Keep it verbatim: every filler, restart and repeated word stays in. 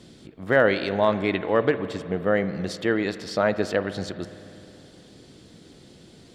very elongated orbit, which has been very mysterious to scientists ever since it was